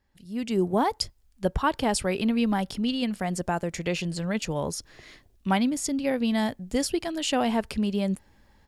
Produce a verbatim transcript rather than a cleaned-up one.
You Do What? The podcast where I interview my comedian friends about their traditions and rituals. My name is Cindy Arvina. This week on the show I have comedian